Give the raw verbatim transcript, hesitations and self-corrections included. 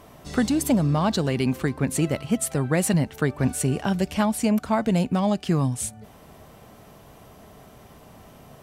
producing a modulating frequency that hits the resonant frequency of the calcium carbonate molecules.